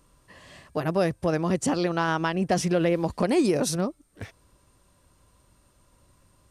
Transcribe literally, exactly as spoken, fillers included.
Bueno, pues podemos echarle una manita si lo leemos con ellos, ¿no?